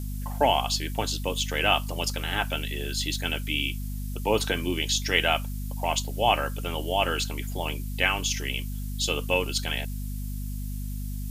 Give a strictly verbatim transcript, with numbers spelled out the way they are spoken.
across, if he points his boat straight up, then what's going to happen is he's going to be, the boat's going to be moving straight up across the water, but then the water is going to be flowing downstream, so the boat is going to